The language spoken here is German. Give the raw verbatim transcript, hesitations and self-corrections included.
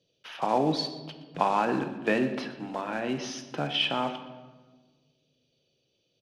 Faustball-Weltmeisterschaft